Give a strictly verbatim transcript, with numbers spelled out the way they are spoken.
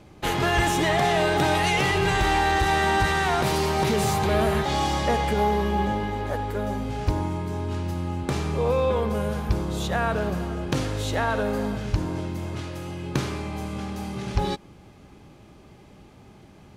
But it's never enough, 'cause my echo, echo, oh my shadow, shadow.